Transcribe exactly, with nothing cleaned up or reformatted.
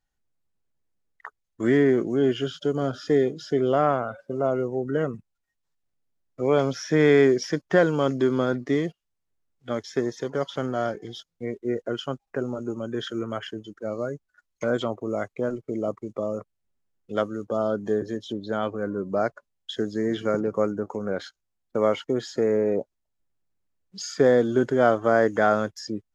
Oui, oui, justement, c'est, c'est là, c'est là le problème. Ouais, c'est, c'est tellement demandé. Donc, ces, ces personnes-là, ils- et- et elles sont tellement demandées sur le marché du travail. C'est la raison pour laquelle que la plupart, la plupart des étudiants après le bac se dirigent vers l'école de commerce. C'est parce que c'est, c'est le travail garanti.